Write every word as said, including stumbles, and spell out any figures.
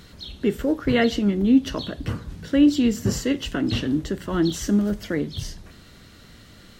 Before creating a new topic, please use the search function to find similar threads.